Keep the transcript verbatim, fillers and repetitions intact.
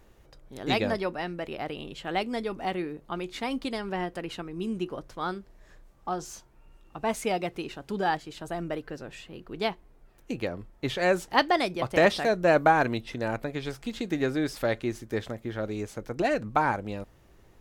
A legnagyobb Igen. emberi erény és a legnagyobb erő, amit senki nem vehet el, és ami mindig ott van, az a beszélgetés, a tudás és az emberi közösség, ugye? Igen. És ez Ebben a testeddel bármit csináltak, és ez kicsit így az őszfelkészítésnek is a része. Tehát lehet bármilyen